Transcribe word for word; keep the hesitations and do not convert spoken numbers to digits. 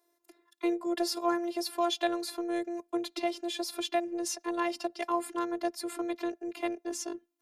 Ein gutes räumliches Vorstellungsvermögen und technisches Verständnis erleichtert die Aufnahme der zu vermittelnden Kenntnisse.